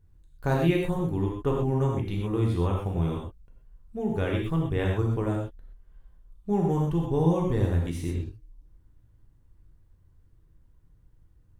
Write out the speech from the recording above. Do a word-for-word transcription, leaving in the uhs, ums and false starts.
কালি এখন গুৰুত্বপূৰ্ণ মিটিঙলৈ যোৱাৰ সময়ত মোৰ গাড়ীখন বেয়া হৈ পৰাত মোৰ মনটো বৰ বেয়া লাগিছিল।